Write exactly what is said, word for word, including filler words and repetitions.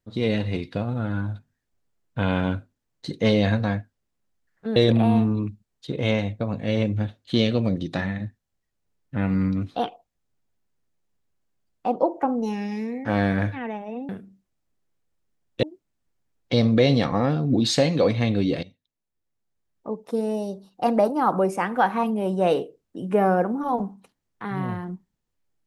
Chữ E thì có à, à, chữ E hả ta? Ừ, chữ Em. E. Chữ E có bằng em ha? Chữ E có bằng gì ta? Ừm, em em út trong nhà. Thế à, nào đấy? em bé nhỏ buổi sáng gọi hai người dậy. Ok, em bé nhỏ buổi sáng gọi hai người dậy, G đúng không? Đúng rồi. À,